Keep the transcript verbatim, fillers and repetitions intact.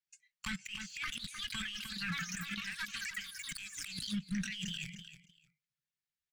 ingredient.